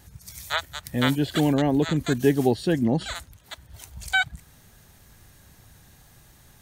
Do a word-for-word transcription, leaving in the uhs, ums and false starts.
And I'm just going around looking for diggable signals.